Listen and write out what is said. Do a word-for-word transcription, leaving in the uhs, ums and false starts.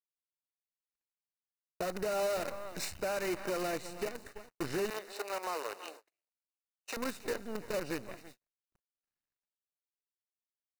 Когда старый холостяк женится на молоденькой, чего следует ожидать?